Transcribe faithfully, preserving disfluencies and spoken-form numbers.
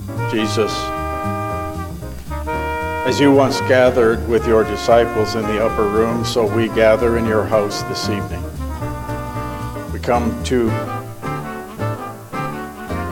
Jesus, as you once gathered with your disciples in the upper room, so we gather in your house this evening. We come to